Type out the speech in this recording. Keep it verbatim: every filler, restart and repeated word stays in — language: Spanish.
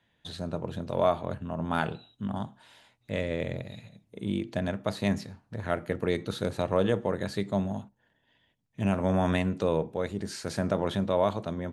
sesenta por ciento abajo, es normal, ¿no? Eh, y tener paciencia, dejar que el proyecto se desarrolle, porque así como en algún momento puedes ir sesenta por ciento abajo, también